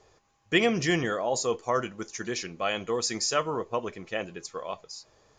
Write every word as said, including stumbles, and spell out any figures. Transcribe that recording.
Bingham Junior also parted with tradition by endorsing several Republican candidates for office.